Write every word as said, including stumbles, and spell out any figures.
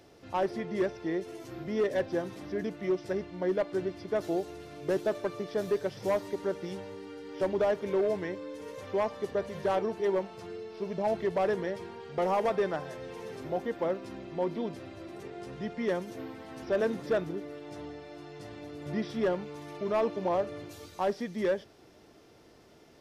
ICDS के बीएएचएम, CDPO सहित महिला प्रशिक्षिका को बेहतर प्रशिक्षण देकर स्वास्थ्य के प्रति समुदाय के लोगों में स्वास्थ्य के प्रति जागरूक एवं सुविधाओं के बारे में बढ़ावा देना है। मौके पर मौजूद डीपीएम शैलेंद्र चंद्र, डीसीएम कुणाल कुमार, आईसीडीएस